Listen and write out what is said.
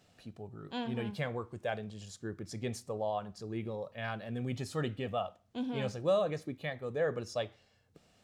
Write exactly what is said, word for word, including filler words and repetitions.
people group. Mm-hmm. You know, you can't work with that indigenous group. It's against the law and it's illegal. And and then we just sort of give up. Mm-hmm. You know, it's like, well, I guess we can't go there. But it's like,